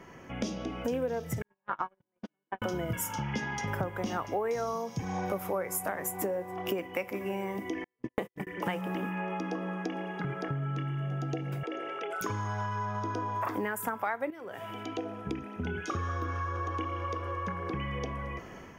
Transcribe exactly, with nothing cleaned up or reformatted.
Leave it up to me. I always make some type of mess. Coconut oil before it starts to get thick again, like me. And now it's time for our vanilla.